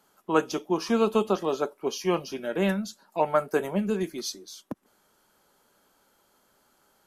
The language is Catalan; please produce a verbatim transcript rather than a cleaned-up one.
L'execució de totes les actuacions inherents al manteniment d'edificis.